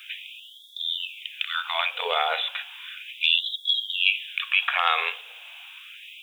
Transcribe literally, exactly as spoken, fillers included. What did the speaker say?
We're going to ask to become